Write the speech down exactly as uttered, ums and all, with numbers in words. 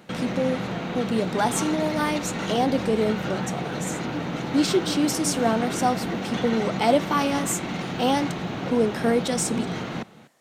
People will be a blessing in our lives and a good influence on us. We should choose to surround ourselves with people who will edify us and who encourage us to be